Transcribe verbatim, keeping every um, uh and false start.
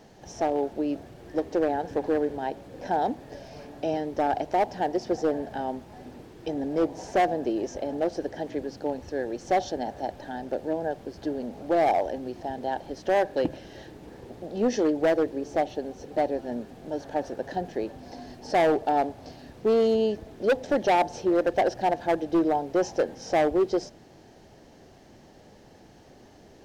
So we looked around for where we might come, and uh, at that time, this was in um, in the mid seventies, and most of the country was going through a recession at that time, but Roanoke was doing well, and we found out historically, usually weathered recessions better than most parts of the country. So um, we looked for jobs here, but that was kind of hard to do long distance, so we just